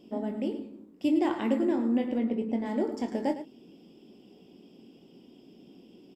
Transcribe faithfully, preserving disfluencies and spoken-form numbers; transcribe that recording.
వండి కింద అడుగున ఉన్నటువంటి విత్తనాలు చక్కగా